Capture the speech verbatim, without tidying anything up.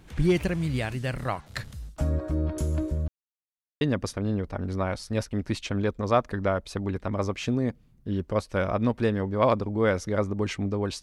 Pietre miliari del rock. По сравнению, там, не знаю, с несколькими тысячами лет назад, когда все были там разобщены, и просто одно племя убивало другое с гораздо большим удовольствием.